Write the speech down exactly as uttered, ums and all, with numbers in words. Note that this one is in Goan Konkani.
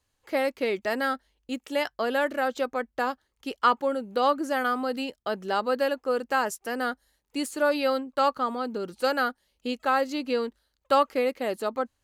खेळ खेळटना इतलें अलर्ट रावचें पडटा की आपूण दोग जाणां मदीं अदला बदल करता आसतना तिसरो येवन तो खांबो धरचो ना ही काळजी घेवन तो खेळ खेळचो पडटा